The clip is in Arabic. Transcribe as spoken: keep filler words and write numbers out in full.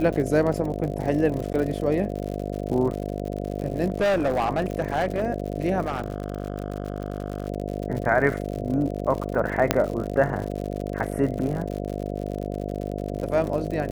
لك ازاي مثلا ممكن تحل المشكله دي شويه. قول. ان انت لو عملت حاجه ليها معنى. انت عارف دي اكتر حاجة قلتها حسيت بيها. انت فاهم قصدي يعني